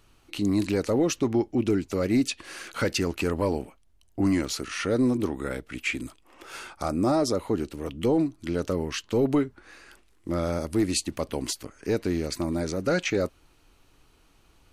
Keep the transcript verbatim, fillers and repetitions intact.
не для того, чтобы удовлетворить хотелки Рыболова. У нее совершенно другая причина. Она заходит в роддом для того, чтобы э, вывести потомство. Это ее основная задача.